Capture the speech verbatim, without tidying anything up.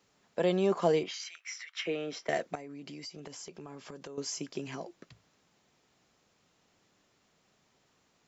But a new college seeks to change that by reducing the stigma for those seeking help.